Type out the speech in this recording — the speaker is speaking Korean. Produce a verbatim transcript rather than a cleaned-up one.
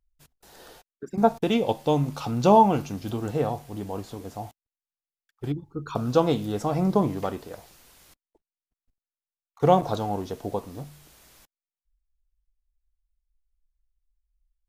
그 생각들이 어떤 감정을 좀 유도를 해요. 우리 머릿속에서. 그리고 그 감정에 의해서 행동이 유발이 돼요. 그런 과정으로 이제 보거든요.